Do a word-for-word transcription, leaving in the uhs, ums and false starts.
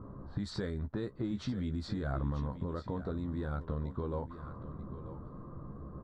Si sente e i civili si armano, lo racconta l'inviato Nicolò.